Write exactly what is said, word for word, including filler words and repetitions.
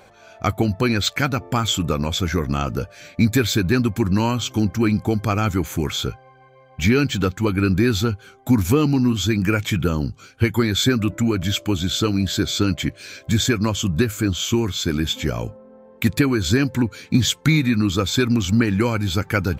Acompanhas cada passo da nossa jornada, intercedendo por nós com tua incomparável força. Diante da tua grandeza, curvamo-nos em gratidão, reconhecendo tua disposição incessante de ser nosso defensor celestial. Que teu exemplo inspire-nos a sermos melhores a cada